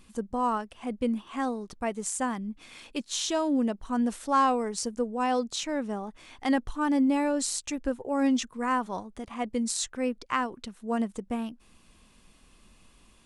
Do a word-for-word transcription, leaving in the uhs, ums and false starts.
The bog had been held by the sun. It shone upon the flowers of the wild chervil and upon a narrow strip of orange gravel that had been scraped out of one of the banks.